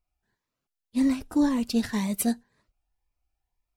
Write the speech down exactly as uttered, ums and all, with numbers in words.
原来孤儿这孩子